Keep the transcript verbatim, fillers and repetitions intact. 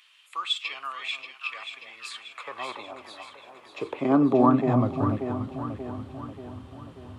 First generation Japanese Canadians, Japan-born immigrant.